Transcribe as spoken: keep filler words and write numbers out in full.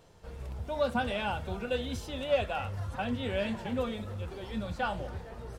中国残联啊，组织了一系列的残疾人群众运这个运动项目，